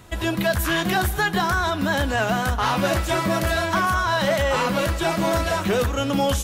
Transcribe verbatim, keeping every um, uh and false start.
ድምቀት ከስተዳመነ አበጀ ሆነ አይ አበጀ ሆነ ክብርን